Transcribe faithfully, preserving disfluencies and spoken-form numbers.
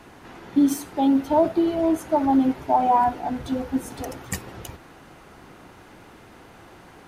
He spent thirty years governing Troyan until his death.